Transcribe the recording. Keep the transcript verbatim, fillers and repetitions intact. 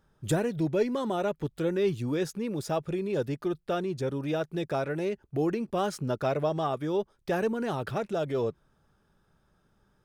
જ્યારે દુબઈમાં મારા પુત્રને યુ.એસ.ની મુસાફરીની અધિકૃતતાની જરૂરિયાતને કારણે બોર્ડિંગ પાસ નકારવામાં આવ્યો ત્યારે મને આઘાત લાગ્યો.